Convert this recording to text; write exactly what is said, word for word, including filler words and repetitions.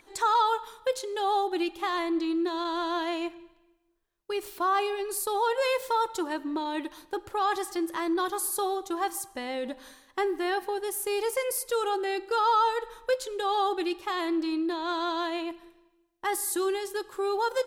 tower which nobody can deny. With fire and sword they thought to have marred the Protestants, and not a soul to have spared, and therefore the citizens stood on their guard, which nobody can deny. As soon as the crew of the